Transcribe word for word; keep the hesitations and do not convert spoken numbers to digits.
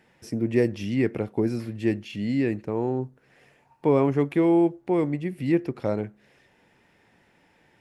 assim, do dia a dia, pra coisas do dia a dia. Então, pô, é um jogo que eu, pô, eu me divirto, cara.